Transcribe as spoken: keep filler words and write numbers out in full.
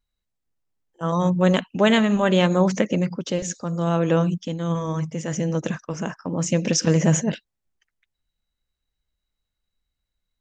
No, buena, buena memoria. Me gusta que me escuches cuando hablo y que no estés haciendo otras cosas como siempre sueles hacer.